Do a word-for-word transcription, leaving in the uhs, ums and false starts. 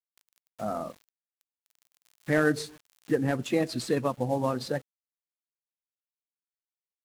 uh, parents didn't have a chance to save up a whole lot of second